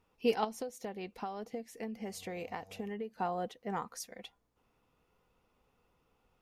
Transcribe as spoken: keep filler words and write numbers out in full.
He also studied politics and history at Trinity College in Oxford.